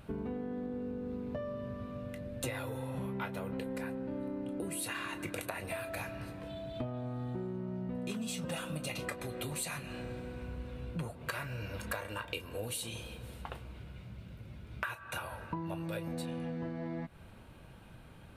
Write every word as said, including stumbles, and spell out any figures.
Jauh atau dekat, usah dipertanyakan. Ini sudah menjadi keputusan, bukan karena emosi atau membenci.